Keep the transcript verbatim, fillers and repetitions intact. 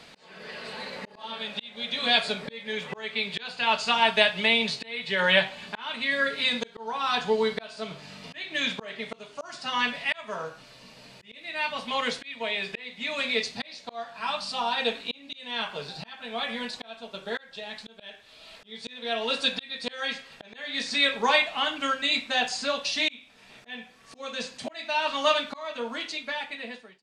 Bob, indeed, we do have some big news breaking just outside that main stage area. Out here in the garage where we've got some big news breaking for the first time ever, the Indianapolis Motor Speedway is debuting its pace car outside of Indianapolis. It's happening right here in Scottsdale at the Barrett-Jackson event. You can see that we've got a list of dignitaries, and there you see it right underneath that silk sheet. And for this twenty thousand eleven car, they're reaching back into history.